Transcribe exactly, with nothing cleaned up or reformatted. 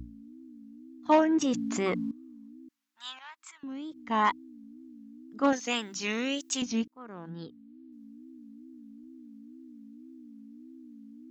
本日にがつむいかごぜんじゅういちじ頃に